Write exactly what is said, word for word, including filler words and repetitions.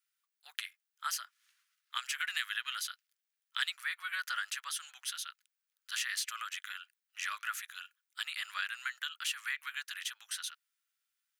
Okay, आसा. आमचे कडेन अवेलेबल आसात. आनीक वेगवेगळ्या तरांचे पासून बुक्स आसात, जशे एस्ट्रोलॉजिकल, जिओग्राफिकल आनी एनवायरमेंटल अशे वेगवेगळे तरेचे बुक्स आसात.